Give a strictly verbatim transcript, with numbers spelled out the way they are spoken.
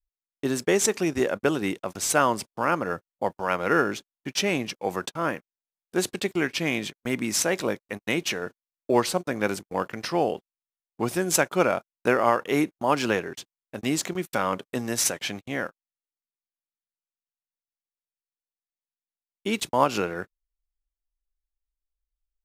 It is basically the ability of a sound's parameter or parameters to change over time. This particular change may be cyclic in nature or something that is more controlled. Within Sakura, there are eight modulators, and these can be found in this section here. Each modulator